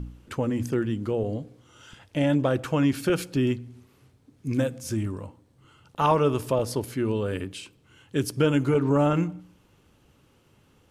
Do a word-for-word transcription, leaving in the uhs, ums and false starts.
twenty thirty goal, and by twenty fifty, net zero, out of the fossil fuel age. It's been a good run.